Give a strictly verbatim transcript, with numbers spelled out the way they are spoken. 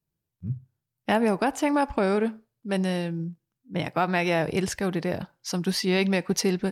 Mm. Ja, jeg har jo godt tænkt mig at prøve det, men, øh, men jeg kan godt mærke, at jeg elsker jo det der, som du siger, ikke med at kunne